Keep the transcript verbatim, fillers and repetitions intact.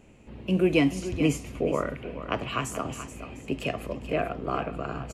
Ingredients list for other hot sauce. Be careful. There are a lot of uh,